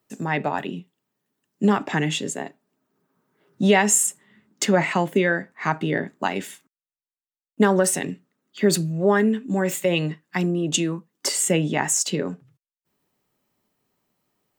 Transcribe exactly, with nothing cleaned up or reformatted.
my body, not punishes it. Yes, to a healthier, happier life. Now listen, here's one more thing I need you to say yes to.